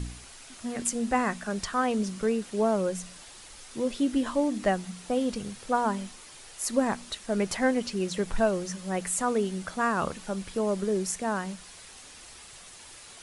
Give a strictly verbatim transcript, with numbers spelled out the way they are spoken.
Glancing back on time's brief woes, will he behold them fading fly, swept from eternity's repose like sullying cloud from pure blue sky?